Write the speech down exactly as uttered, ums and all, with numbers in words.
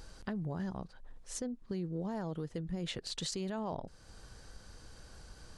I'm wild, simply wild with impatience to see it all.